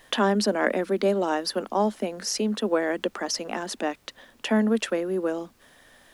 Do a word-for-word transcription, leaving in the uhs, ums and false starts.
Times in our everyday lives when all things seem to wear a depressing aspect, turn which way we will.